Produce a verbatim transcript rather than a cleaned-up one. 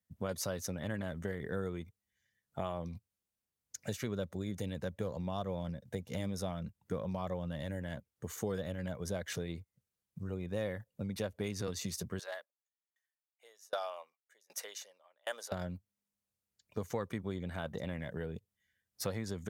websites on the internet very early. Um, there's people that believed in it, that built a model on it. I think Amazon built a model on the internet before the internet was actually really there. I mean, Jeff Bezos used to present his um, presentation on Amazon before people even had the internet, really. So he was a